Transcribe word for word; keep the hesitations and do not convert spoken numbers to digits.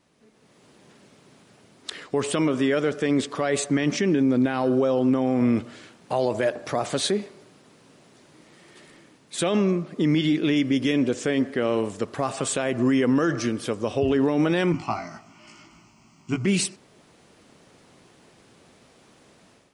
Or some of the other things Christ mentioned in the now well-known Olivet prophecy. Some immediately begin to think of the prophesied reemergence of the Holy Roman Empire, the beast